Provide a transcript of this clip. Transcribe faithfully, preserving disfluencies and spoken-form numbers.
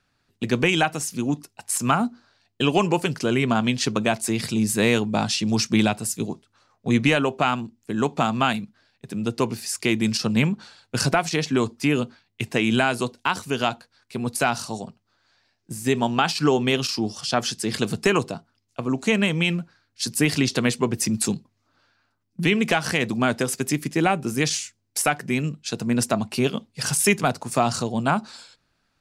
לגבי עילת הסבירות עצמה, אלרון באופן כללי מאמין שבג"ץ צריך להיזהר בשימוש בעילת הסבירות. הוא הביע לא פעם ולא פעמיים את עמדתו בפסקי דין שונים, וכתב שיש להותיר את העילה הזאת אך ורק כמוצא אחרון. זה ממש לא אומר שהוא חשב שצריך לבטל אותה, אבל הוא כן האמין שצריך להשתמש בה בצמצום. ואם ניקח דוגמה יותר ספציפית אלעד, אז יש פסק דין שאתה מן הסתם מכיר, יחסית מהתקופה האחרונה,